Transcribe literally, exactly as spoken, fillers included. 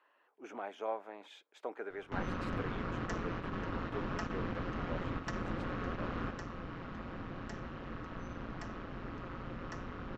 Os mais jovens estão cada vez mais distraídos por todo o modelo tecnológico.